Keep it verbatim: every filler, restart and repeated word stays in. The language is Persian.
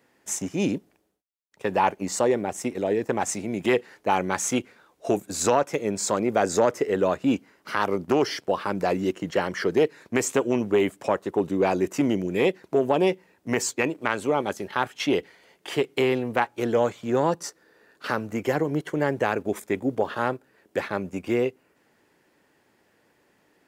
مسیحی که در عیسی مسیح، الهیات مسیحی میگه در مسیح ذات انسانی و ذات الهی هر دوش با هم در یکی جمع شده، مثل اون ویو پارتیکل دوالتی میمونه به عنوان مس... یعنی منظورم از این حرف چیه؟ که علم و الهیات همدیگر رو میتونن در گفتگو با هم به همدیگه